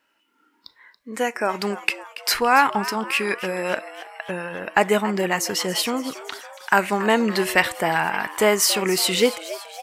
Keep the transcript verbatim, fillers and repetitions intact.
D'accord, donc toi, en tant que euh, euh, adhérente de l'association, avant même de faire ta thèse sur le sujet,